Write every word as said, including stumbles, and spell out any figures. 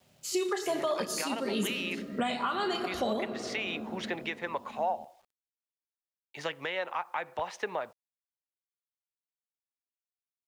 Super simple, it's super easy. Right, I'm gonna make a poll. He's looking to see who's gonna give him a call. He's like, man, I, I busted my